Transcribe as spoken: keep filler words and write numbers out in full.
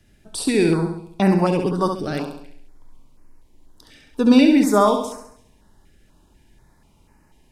to and what it would look like. The main result